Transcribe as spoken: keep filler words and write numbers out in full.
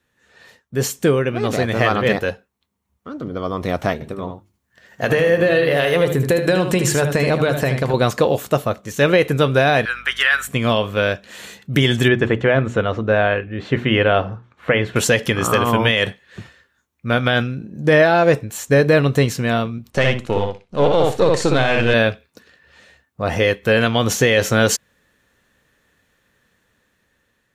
Det störde mig någonsin i helvete. Jag vet inte om det var någonting jag tänkte på. Ja, det, det, jag vet inte, det är någonting som jag, tänk, jag börjar tänka på ganska ofta faktiskt. Jag vet inte om det är en begränsning av uh, bildrutefrekvensen, alltså det är tjugofyra frames per second istället ja. för mer. Men, men det, jag vet inte, det, det är någonting som jag tänkt på. Och ofta också när, uh, vad heter det, när man ser sådana här